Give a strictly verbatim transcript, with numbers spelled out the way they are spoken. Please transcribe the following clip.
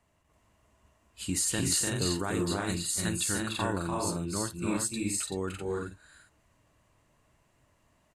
He sent the right and center columns northeast toward